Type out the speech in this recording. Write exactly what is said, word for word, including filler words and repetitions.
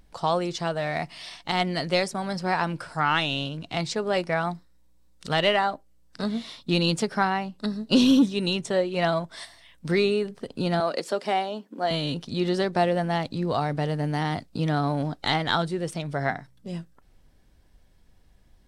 call each other. And there's moments where I'm crying and she'll be like, girl, let it out. Mm-hmm. You need to cry. Mm-hmm. You need to, you know, breathe. You know, it's okay. Like, you deserve better than that. You are better than that, you know, and I'll do the same for her. Yeah.